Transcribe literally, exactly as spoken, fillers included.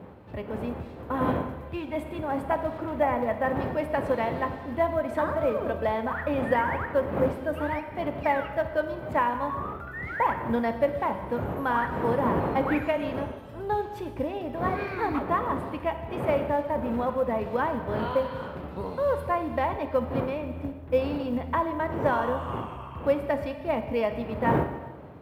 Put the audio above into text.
E così? Ah, il destino è stato crudele a darmi questa sorella. Devo risolvere il problema. Esatto, questo sarà perfetto. Cominciamo. Beh, non è perfetto, ma ora è più carino. Non ci credo, è fantastica. Ti sei tolta di nuovo dai guai, volpe. Oh, stai bene, complimenti. Eileen ha le mani d'oro. Questa sì che è creatività.